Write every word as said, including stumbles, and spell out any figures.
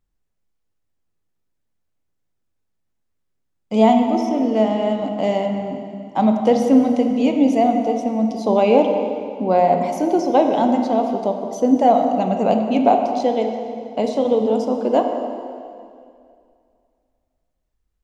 يعني بُص ال آمم، أمّا بترسم وأنت كبير مش زي ما بترسم وأنت صغير، وباحس وأنت صغير بيبقى عندك شغف وطاقة، بس أنت لمّا تبقى كبير بقى بتتشغل، أي شغل ودراسة وكده.